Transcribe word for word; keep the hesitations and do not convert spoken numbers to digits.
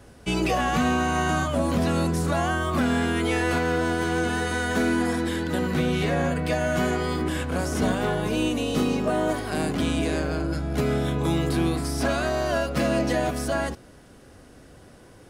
Tinggal untuk selamanya, dan biarkan rasa ini bahagia untuk sekejap saja.